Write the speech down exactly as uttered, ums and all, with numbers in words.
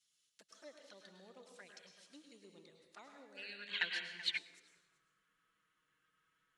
The clerk felt a mortal fright and flew through the window far away over the houses and streets.